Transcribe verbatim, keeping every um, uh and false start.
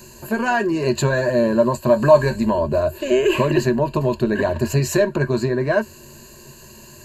Ferragni, cioè la nostra blogger di moda. Sì. Oggi sei molto molto elegante, sei sempre così elegante?